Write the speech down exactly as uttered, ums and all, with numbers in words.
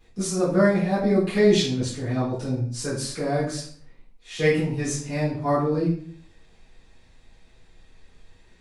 "This is a very happy occasion, Mister Hamilton," said Skaggs, shaking his hand heartily.